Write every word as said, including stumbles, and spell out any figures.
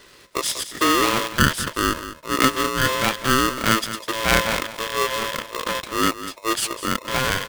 This is the